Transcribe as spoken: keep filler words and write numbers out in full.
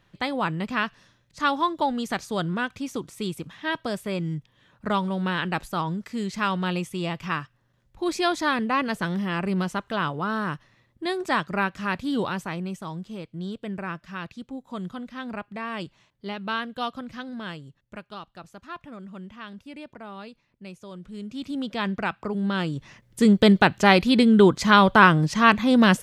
ไต้หวันนะคะชาวฮ่องกงมีสัดส่วนมากที่สุด สี่สิบห้าเปอร์เซ็นต์ รองลงมาอันดับสองคือชาวมาเลเซียค่ะผู้เชี่ยวชาญด้านอสังหาริมทรัพย์กล่าวว่าเนื่องจากราคาที่อยู่อาศัยในสองเขตนี้เป็นราคาที่ผู้คนค่อนข้างรับได้และบ้านก็ค่อนข้างใหม่ประกอบกับสภาพถนนหนทางที่เรียบร้อยในโซนพื้นที่ที่มีการปรับปรุงใหม่จึงเป็นปัจจัยที่ดึงดูดชาวต่างชาติให้มา